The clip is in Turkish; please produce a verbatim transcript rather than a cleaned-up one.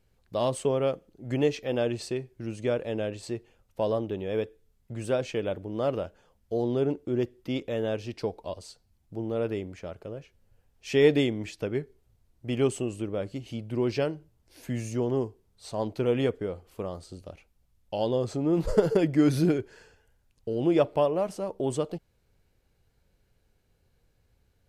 Daha sonra güneş enerjisi, rüzgar enerjisi falan dönüyor. Evet, güzel şeyler bunlar da onların ürettiği enerji çok az. Bunlara değinmiş arkadaş. Şeye değinmiş tabii. Biliyorsunuzdur belki, hidrojen füzyonu santrali yapıyor Fransızlar. Anasının gözü. Onu yaparlarsa o zaten